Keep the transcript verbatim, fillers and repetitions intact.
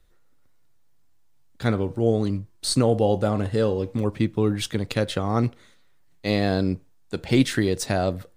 kind of a rolling snowball down a hill. Like more people are just going to catch on. And the Patriots have